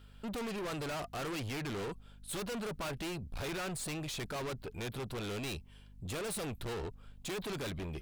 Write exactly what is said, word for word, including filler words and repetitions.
పంతొమ్మిది వందల అరవై ఏడులో స్వతంత్ర పార్టీ భైరాన్ సింగ్ షెకావత్ నేతృత్వంలోని జనసంఘ్తో చేతులు కలిపింది.